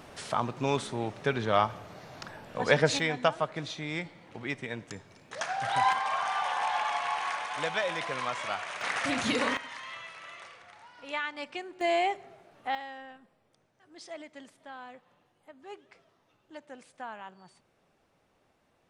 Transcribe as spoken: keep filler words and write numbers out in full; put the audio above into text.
عم بتنوص وبترجع وباخر شيء انطفى كل شيء وبقيتي انت. لا باقي لك المسرح. يعني كنت آه مش ليتل ستار، بيج ليتل ستار على المسرح.